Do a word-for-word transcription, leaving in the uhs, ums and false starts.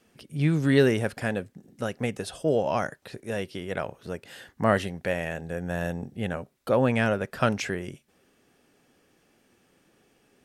you really have kind of like made this whole arc, like, you know, it was like marching band and then, you know, going out of the country.